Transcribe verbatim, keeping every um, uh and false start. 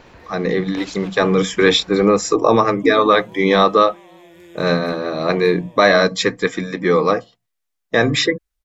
Hani evlilik imkanları süreçleri nasıl? Ama hani genel olarak dünyada e, hani bayağı çetrefilli bir olay. Yani bir şey